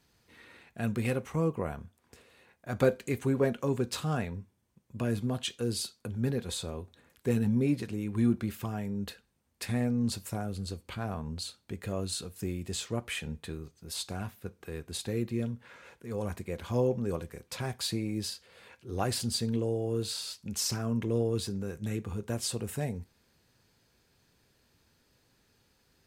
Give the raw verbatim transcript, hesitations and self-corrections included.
and we had a program. Uh, but if we went over time by as much as a minute or so, then immediately we would be fined tens of thousands of pounds because of the disruption to the staff at the, the stadium. They all had to get home, they all had to get taxis, licensing laws and sound laws in the neighbourhood, that sort of thing.